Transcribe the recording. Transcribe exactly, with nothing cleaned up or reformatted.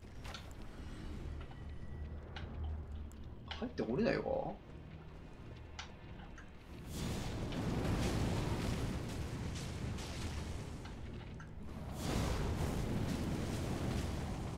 入ってこれないわ。